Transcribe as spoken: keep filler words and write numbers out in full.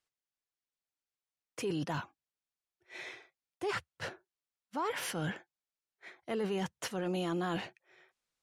Tilda. Depp? Varför? Eller vet vad du menar.